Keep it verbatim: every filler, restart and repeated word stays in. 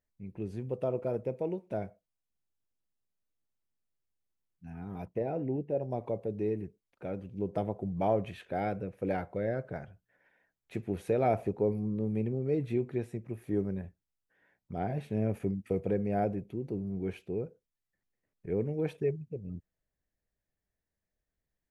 Inclusive botaram o cara até pra lutar. Não, até a luta era uma cópia dele. O cara lutava com balde, escada. Eu falei, ah, qual é, cara? Tipo, sei lá, ficou no mínimo medíocre assim pro filme, né? Mas, né, o filme foi premiado e tudo, todo mundo gostou. Eu não gostei muito, não.